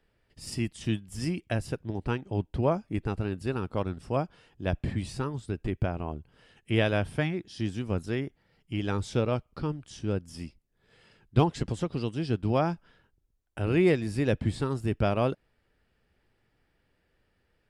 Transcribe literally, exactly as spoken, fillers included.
Si tu dis à cette montagne, ôte-toi, il est en train de dire encore une fois la puissance de tes paroles. Et à la fin, Jésus va dire, il en sera comme tu as dit. Donc, c'est pour ça qu'aujourd'hui, je dois réaliser la puissance des paroles.